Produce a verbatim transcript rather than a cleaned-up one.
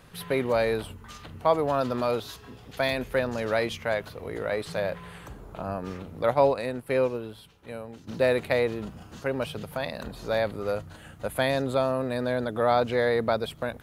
Speedway is probably one of the most fan-friendly racetracks that we race at. Um, their whole infield is, you know, dedicated pretty much to the fans. They have the, the fan zone in there in the garage area by the sprint